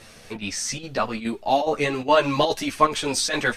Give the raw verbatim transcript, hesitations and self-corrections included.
C W all-in-one multifunction center